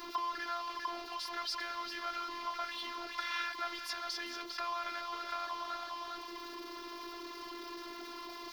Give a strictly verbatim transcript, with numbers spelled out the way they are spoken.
originálu ostravského divadelního archivu. Navíc se na se jí zeptala René Holeka Romana.